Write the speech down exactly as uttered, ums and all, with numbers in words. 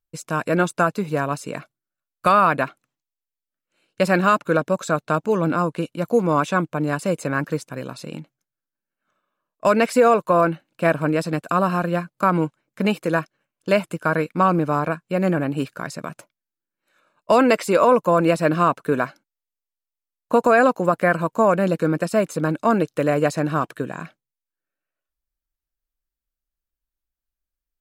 ja nostaa tyhjää lasia. Kaada! Jäsen Haapkylä poksauttaa pullon auki ja kumoaa champagnea seitsemään kristallilasiin. Onneksi olkoon, kerhon jäsenet Alaharja, Kamu, Knihtilä, Lehtikari, Malmivaara ja Nenonen hihkaisevat. Onneksi olkoon, jäsen Haapkylä! Koko elokuvakerho K neljäkymmentäseitsemän onnittelee jäsen Haapkylää.